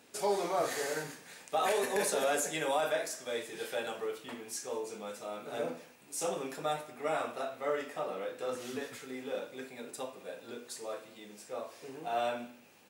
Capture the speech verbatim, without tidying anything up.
Hold them up, Darren. But also, as you know, I've excavated a fair number of human skulls in my time, and uh-huh. some of them come out of the ground that very colour. It does literally look, looking at the top of it, looks like a human skull. Mm-hmm. um,